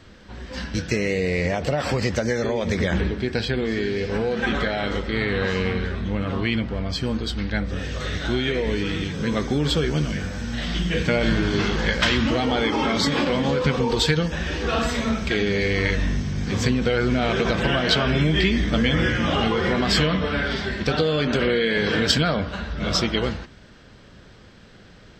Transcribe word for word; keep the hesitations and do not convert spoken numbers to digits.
¿Y te atrajo este taller de robótica? Lo que es taller de robótica, lo que es, eh, bueno, Arduino, programación, todo eso me encanta. Estudio y vengo al curso y bueno, está el, hay un programa de programación, el programa de tres punto cero, que enseño a través de una plataforma que se llama Mumuki, también, de programación, y está todo interrelacionado, así que bueno.